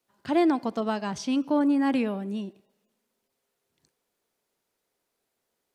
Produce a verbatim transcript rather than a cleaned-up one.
彼の言葉が信仰になるように